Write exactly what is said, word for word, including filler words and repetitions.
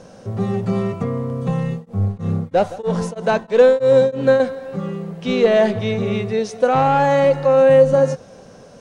da força da grana que ergue e destrói coisas